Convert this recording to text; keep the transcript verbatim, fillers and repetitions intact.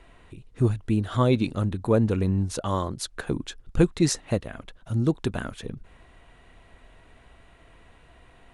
who had been hiding under Gwendolyn's aunt's coat, poked his head out and looked about him.